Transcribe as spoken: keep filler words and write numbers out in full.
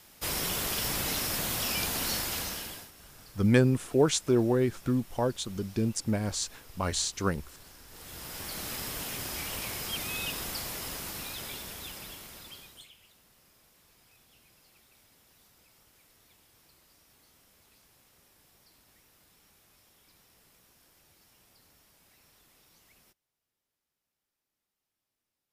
The men forced their way through parts of the dense mass by strength.